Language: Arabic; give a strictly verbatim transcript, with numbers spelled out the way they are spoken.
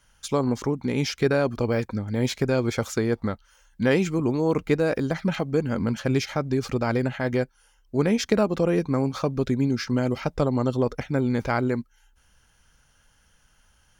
أصلًا المفروض نعيش كده بطبيعتنا، نعيش كده بشخصيتنا، نعيش بالأمور كده اللي إحنا حابينها، ما نخلّيش حد يفرض علينا حاجة، ونعيش كده بطريقتنا ونخبّط يمين وشمال، وحتى لمّا نغلط إحنا اللي نتعلّم.